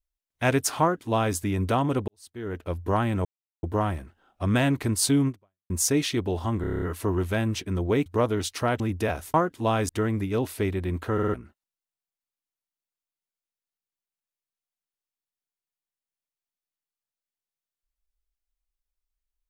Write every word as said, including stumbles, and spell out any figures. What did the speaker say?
At its heart lies the indomitable spirit of Brian O'Brien, a man consumed by insatiable hunger for revenge in the Wake brothers' tragic death. Heart lies during the ill-fated incursion.